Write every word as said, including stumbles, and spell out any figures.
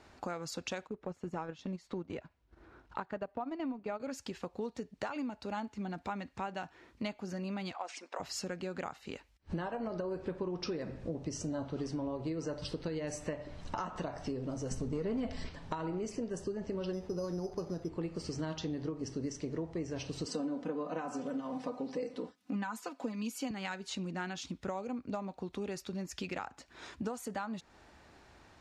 koja vas očekuju posle završenih studija. A kada pomenemo Geografski fakultet, da li maturantima na pamet pada neko zanimanje osim profesora geografije? Naravno da uvek preporučujem upis na turizmologiju zato što to jeste atraktivno za studiranje, ali mislim da studenti možda nisu dovoljno upoznati koliko su značajne druge studijske grupe i zašto su se one upravo razvile na ovom fakultetu. U nastavku emisije najavit ćemo i današnji program Doma kulture Studentski grad. Do sedamnaeste